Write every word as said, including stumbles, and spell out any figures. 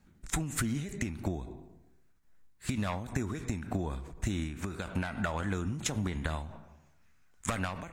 phung phí hết tiền của. Khi nó tiêu hết tiền của thì vừa gặp nạn đói lớn trong biển đó, và nó bắt